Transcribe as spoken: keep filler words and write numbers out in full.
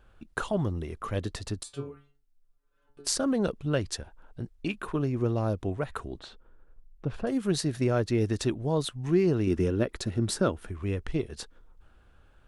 the commonly accredited story. But summing up later and equally reliable records, the favour is of the idea that it was really the Elector himself who reappeared.